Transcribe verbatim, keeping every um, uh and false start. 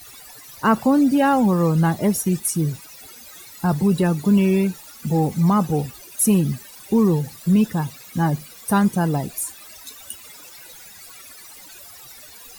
Akụ ndị a hụrụ na F C T Abuja gụnyere bụ marble, tin, uro, mica na tantalite.